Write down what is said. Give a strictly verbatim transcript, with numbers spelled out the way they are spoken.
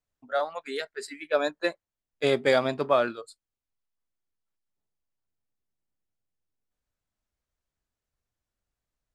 comprar uno que diga específicamente eh, pegamento para baldosa.